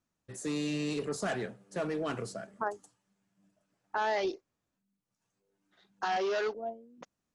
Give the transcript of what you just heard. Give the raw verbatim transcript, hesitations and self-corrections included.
Let's see, Rosario. Tell me one, Rosario. I, I always